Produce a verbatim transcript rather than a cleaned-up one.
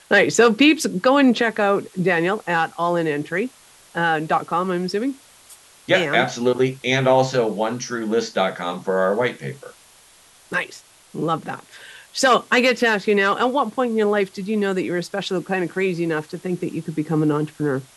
All right, so peeps, go and check out Daniel at all in entry dot com, uh, I'm assuming. Yeah, and, absolutely. And also one true list dot com for our white paper. Nice. Love that. So I get to ask you now, at what point in your life did you know that you were especially kind of crazy enough to think that you could become an entrepreneur?